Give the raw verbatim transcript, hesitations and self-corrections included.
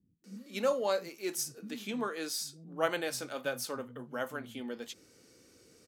you know what? It's the humor is reminiscent of that sort of irreverent humor that you